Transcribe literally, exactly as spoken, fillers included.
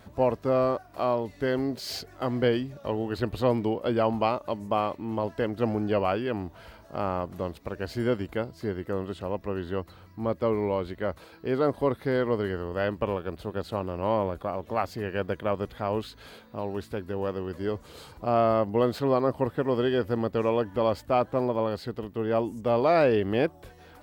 porta el temps amb ell, algú que sempre se l'endú, allà on va, va amb el temps amunt i avall, amb, uh, doncs perquè s'hi dedica, s'hi dedica doncs, això a la previsió meteorològica. És en Jorge Rodríguez, ho dèiem per la cançó que sona, no? El, el clàssic aquest de Crowded House, Always Take the Weather With You. Uh, volem saludar en Jorge Rodríguez, meteoròleg de l'Estat en la delegació territorial de l'A E M E T.